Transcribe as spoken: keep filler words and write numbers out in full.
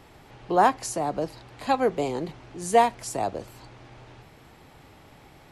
Black Sabbath cover band Zack Sabbath.